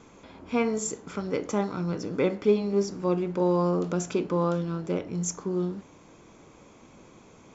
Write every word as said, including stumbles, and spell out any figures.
hence from that time onwards when playing those volleyball basketball and all that in school